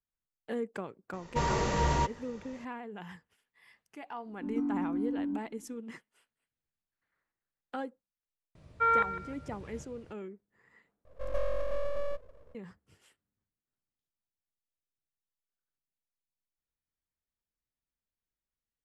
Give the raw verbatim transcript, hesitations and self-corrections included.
Ê, còn còn cái ông dễ thương thứ hai là cái ông mà đi tàu với lại ba Esun. Ơi, chồng chứ, chồng Esun. Ừ. Yeah.